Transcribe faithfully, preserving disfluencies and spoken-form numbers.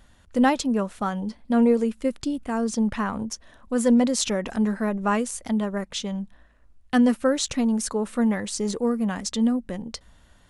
The Nightingale Fund, now nearly fifty thousand pounds, was administered under her advice and direction, and the first training school for nurses organized and opened.